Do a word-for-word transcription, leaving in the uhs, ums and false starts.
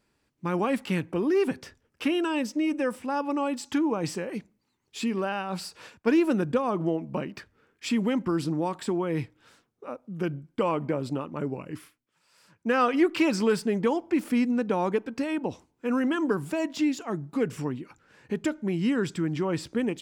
My wife can't believe it. Canines need their flavonoids too, I say. She laughs, but even the dog won't bite. She whimpers and walks away. Uh, the dog does, not my wife. Now, you kids listening, don't be feeding the dog at the table. And remember, veggies are good for you. It took me years to enjoy spinach,